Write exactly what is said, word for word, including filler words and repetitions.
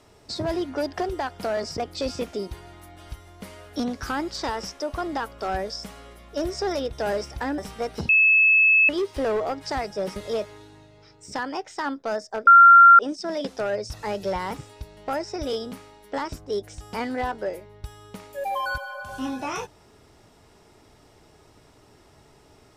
usually good conductors electricity. In contrast to conductors, insulators are that free flow of charges in it. Some examples of insulators are glass, porcelain, plastics, and rubber. And that